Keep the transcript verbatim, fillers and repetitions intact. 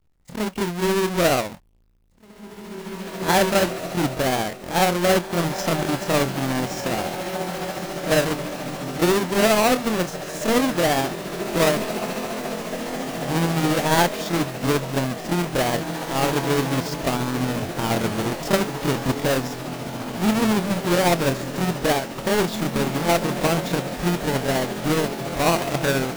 take it really well. I like feedback. I like when somebody tells me myself. But there are arguments to say that, but when you actually give them feedback, how do they respond and how do they take it? Because even if you have a feedback culture, but you have a bunch of people that get or